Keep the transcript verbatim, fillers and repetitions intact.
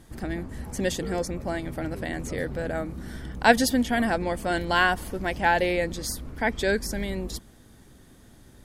Coming to Mission Hills and playing in front of the fans here, but um, I've just been trying to have more fun, laugh with my caddy, and just crack jokes. I mean, just